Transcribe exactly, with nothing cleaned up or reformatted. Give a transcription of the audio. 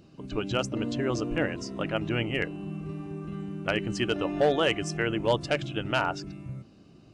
to adjust the material's appearance, like I'm doing here. Now you can see that the whole leg is fairly well textured and masked,